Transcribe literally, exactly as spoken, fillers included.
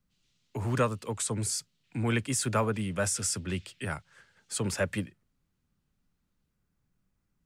hoe dat het ook soms moeilijk is, hoe dat we die westerse blik... Ja, soms heb je...